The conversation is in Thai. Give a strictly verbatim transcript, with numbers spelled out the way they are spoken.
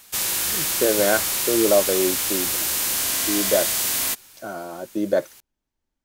ใช่ไหมก็คือเราไปตีตีแบดอ่าตีแบด